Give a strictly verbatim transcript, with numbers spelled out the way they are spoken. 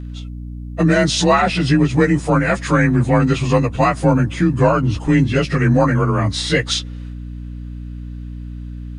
A man slashed as he was waiting for an F train. We've learned this was on the platform in Kew Gardens, Queens, yesterday morning right around six.